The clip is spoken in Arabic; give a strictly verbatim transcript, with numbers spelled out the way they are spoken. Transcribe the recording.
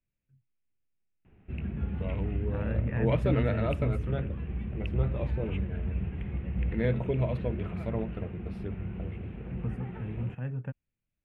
فهو هو يعني اصلا حاجة انا زي انا اصلا انا سمعت الفل. انا سمعت اصلا ان ان هي دخولها اصلا بيخسرهم اكتر ما بيكسبهم، حاجه شبه كده. بالظبط، هي مش عايزة